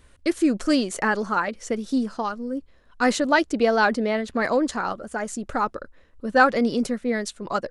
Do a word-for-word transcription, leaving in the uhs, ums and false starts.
"If you please, Adelheid," said he haughtily, "I should like to be allowed to manage my own child as I see proper, without any interference from others."